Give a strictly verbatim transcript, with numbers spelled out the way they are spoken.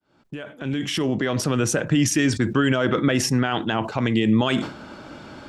Yeah, and Luke Shaw will be on some of the set pieces with Bruno, but Mason Mount now coming in might